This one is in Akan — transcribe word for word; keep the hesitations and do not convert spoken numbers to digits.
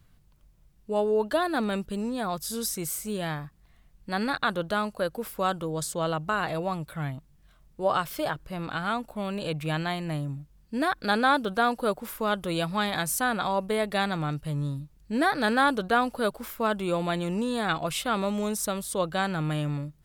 Wɔwoo Ghana mampanyin a ɔto so seesei a Nana Addo Dankwa Akufo-Addo wɔ Sualaba a ɛwɔ Nkran, wɔ afe apem ahankron ne aduanan nan mu. Na Nana Addo Dankwa Akufo-Addo yɛ hwan ansa na ɔrebɛyɛ Ghana mampanyin? Na Nana Addo Dankwa Akufo-Addo yɛ ɔmanyɔnyi a ɔhwɛ amammuo nsɛm so wɔ Ghana man mu.